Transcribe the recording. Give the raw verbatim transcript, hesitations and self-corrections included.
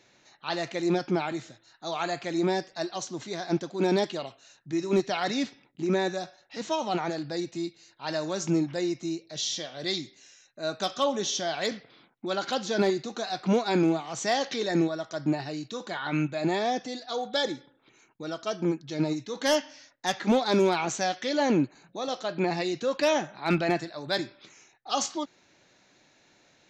على كلمات معرفة أو على كلمات الأصل فيها أن تكون نكرة بدون تعريف. لماذا؟ حفاظا على البيت، على وزن البيت الشعري، كقول الشاعر: ولقد جنيتك أكمؤا وعساقلا ولقد نهيتك عن بنات الأوبر. ولقد جنيتك أكمؤا وعساقلا ولقد نهيتك عن بنات الأوبر. أصل